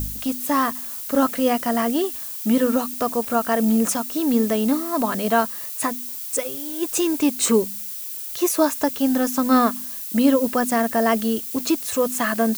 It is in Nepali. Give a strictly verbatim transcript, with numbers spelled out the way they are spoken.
चिकित्सा प्रक्रियाका लागि मेरो रक्तको प्रकार मिल्छ कि मिल्दैन भनेर साँच्चै चिन्तित छु। के स्वास्थ्य केन्द्रसँग मेरो उपचारका लागि उचित स्रोत साधन